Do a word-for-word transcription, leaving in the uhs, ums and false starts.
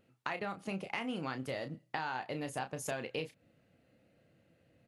I don't think anyone did uh, in this episode. If